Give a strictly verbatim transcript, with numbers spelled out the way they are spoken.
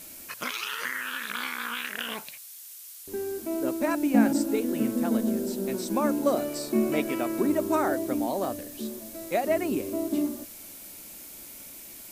The Papillon's stately intelligence and smart looks make it a breed apart from all others, at any age.